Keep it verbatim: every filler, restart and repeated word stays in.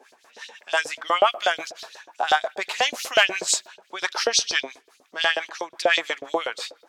as he grew up, and uh, became friends with a Christian man called David Wood.